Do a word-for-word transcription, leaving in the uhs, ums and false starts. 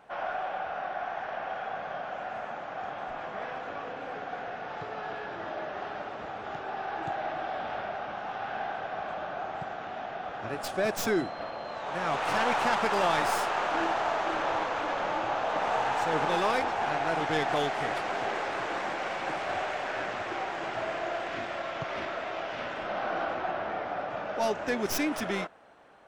And it's Veretout. Now, can he capitalise? It's over the line, and that'll be a goal kick. Well, they would seem to be